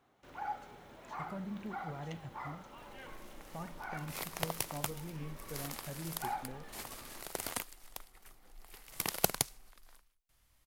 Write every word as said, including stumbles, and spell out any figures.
According to Warren Upham, part-time support probably leads to an early sick leave.